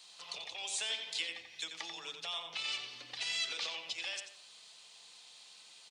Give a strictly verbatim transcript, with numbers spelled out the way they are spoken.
Quand on s'inquiète pour le temps, le temps qui reste.